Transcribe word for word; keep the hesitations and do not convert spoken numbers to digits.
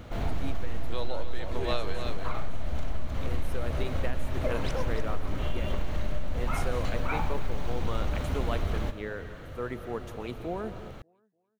defense. There's a lot of people there. And so I think that's the kind of the trade-off you get. And so I think Oklahoma, I still like them here, thirty-four twenty-four.